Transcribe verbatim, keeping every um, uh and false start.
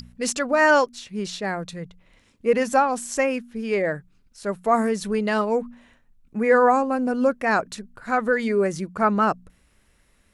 "Mister Welch," he shouted, "it is all safe here, so far as we know. We are all on the lookout to cover you as you come up."